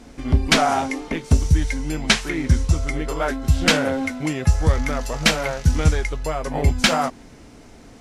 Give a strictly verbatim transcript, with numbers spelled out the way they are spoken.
Fly, expedition in Mercedes, cause a nigga like to shine. We in front, not behind, none at the bottom, on top.